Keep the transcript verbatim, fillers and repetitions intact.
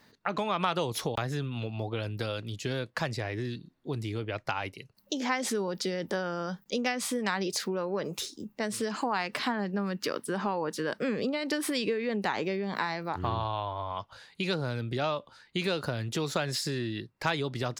阿公阿嬷都有错，还是某某个人的你觉得看起来是问题会比较大一点？一开始我觉得应该是哪里出了问题，但是后来看了那么久之后，我觉得嗯，应该就是一个愿打一个愿挨吧。哦，一个可能比较，一个可能就算是他有比较